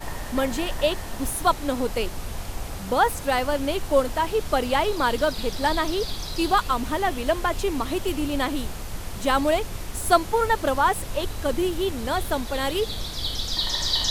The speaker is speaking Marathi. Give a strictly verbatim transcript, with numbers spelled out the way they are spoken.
म्हणजे एक दुःस्वप्न होते. बस ड्रायव्हरने कोणताही पर्यायी मार्ग घेतला नाही किंवा आम्हाला विलंबाची माहिती दिली नाही, ज्यामुळे संपूर्ण प्रवास एक कधीही न संपणारी